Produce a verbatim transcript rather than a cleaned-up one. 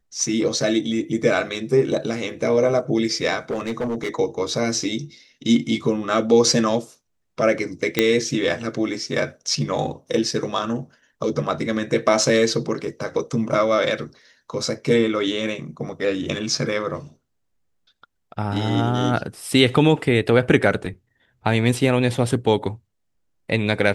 Sí, o sea, li- li- literalmente la, la gente ahora la publicidad pone como que co- cosas así y, y con una voz en off para que tú te quedes y veas la publicidad. Si no, el ser humano automáticamente pasa eso porque está acostumbrado a ver cosas que lo hieren, como que ahí en el cerebro. Ah, Y sí, es como que te voy a explicarte. A mí me enseñaron eso hace poco en una clase.